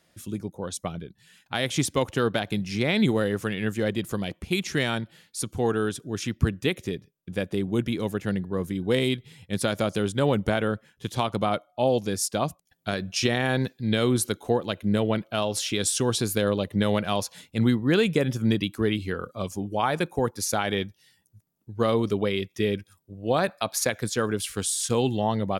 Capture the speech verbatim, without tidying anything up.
legal correspondent. I actually spoke to her back in January for an interview I did for my Patreon supporters where she predicted that they would be overturning Roe v. Wade. And so I thought there was no one better to talk about all this stuff. Uh, Jan knows the court like no one else. She has sources there like no one else. And we really get into the nitty gritty here of why the court decided Roe the way it did, what upset conservatives for so long about